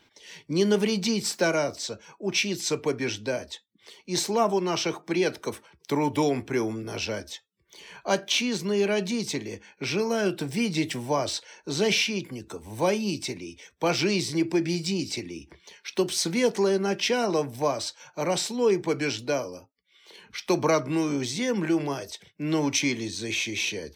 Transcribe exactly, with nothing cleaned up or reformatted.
Не навредить стараться, учиться побеждать и славу наших предков трудом приумножать. Отчизна и родители желают видеть в вас защитников, воителей, по жизни победителей, чтоб светлое начало в вас росло и побеждало, чтоб родную землю мать научились защищать.